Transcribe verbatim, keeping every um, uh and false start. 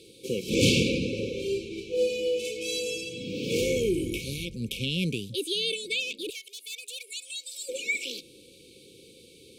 Cotton candy. If you ate all that, you'd have enough energy to run around the whole world.